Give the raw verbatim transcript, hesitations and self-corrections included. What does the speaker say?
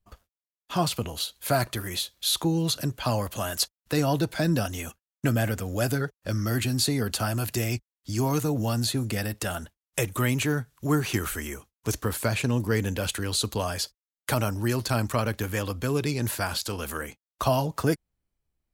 Hospitals, factories, schools, and power plants, they all depend on you. No matter the weather, emergency, or time of day, you're the ones who get it done. At Grainger, we're here for you with professional-grade industrial supplies. Count on real-time product availability and fast delivery. Call, click.